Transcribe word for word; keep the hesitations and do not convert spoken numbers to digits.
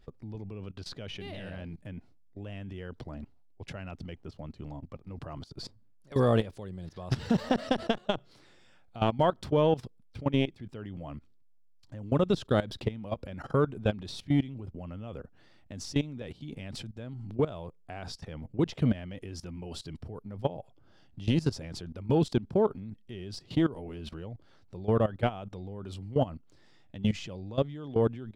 a little bit of a discussion yeah. here and, and land the airplane. We'll try not to make this one too long, but no promises. We're already at forty minutes, boss. uh, Mark twelve, twenty-eight through thirty-one. And one of the scribes came up and heard them disputing with one another. And seeing that he answered them well, asked him, which commandment is the most important of all? Jesus answered, the most important is, hear, O Israel, the Lord our God, the Lord is one. And you shall love your Lord your